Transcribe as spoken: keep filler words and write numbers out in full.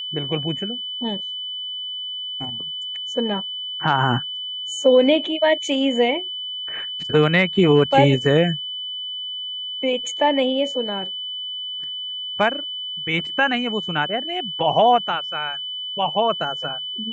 बिल्कुल पूछ लो। हम्म हाँ सुनना। हाँ हाँ। सोने की वह चीज है, सोने की वो पर चीज है बेचता नहीं है सुनार। पर बेचता नहीं है वो सुनार। यार ये बहुत आसान, बहुत आसान।